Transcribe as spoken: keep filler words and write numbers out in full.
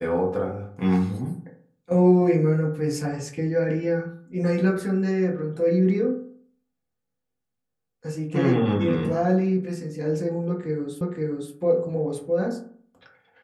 de otra. Ujú. Uy, mano, pues sabes qué yo haría. Y no hay la opción de, de pronto híbrido, así que Mm, virtual y presencial según lo que vos, lo que vos po- como vos puedas.